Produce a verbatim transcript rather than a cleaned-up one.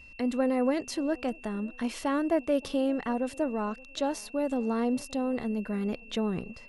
And when I went to look at them, I found that they came out of the rock just where the limestone and the granite joined.